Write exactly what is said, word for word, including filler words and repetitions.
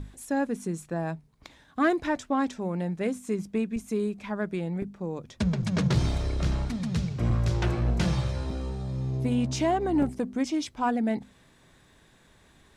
services there. I'm Pat Whitehorn and this is B B C Caribbean Report. The chairman of the British Parliament